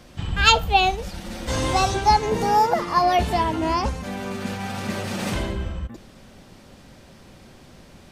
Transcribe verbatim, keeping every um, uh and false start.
Hi friends, welcome to our channel.